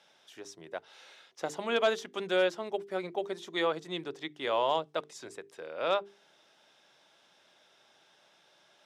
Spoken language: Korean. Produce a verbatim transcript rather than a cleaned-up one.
주셨습니다. 자, 선물 받으실 분들 선곡표 확인 꼭 해주시고요. 혜진님도 드릴게요. 떡튀순 세트.